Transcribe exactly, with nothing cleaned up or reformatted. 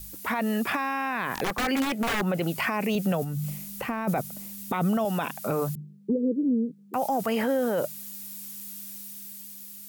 พันผ้าแล้วก็รีดนมมันจะมีท่ารีดนมท่าแบบปั๊มนมอ่ะเออยังไงพวกนี้เอาออกไปเถอะ